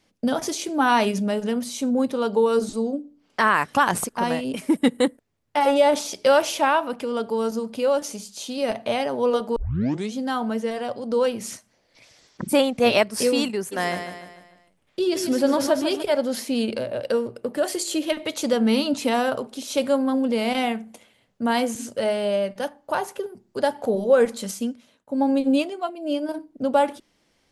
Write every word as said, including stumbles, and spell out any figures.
Não assisti mais, mas lembro de assistir muito Lagoa Azul. Ah, clássico, né? Aí, aí ach- eu achava que o Lagoa Azul que eu assistia era o Lagoa Azul original, mas era o dois. Sim, tem- é dos Eu filhos, né? Isso, mas eu não sabia que era dos filhos. Eu, eu- o que eu assisti repetidamente é o que chega uma mulher mais é, da, quase que da corte, assim, com uma menina e uma menina no barquinho.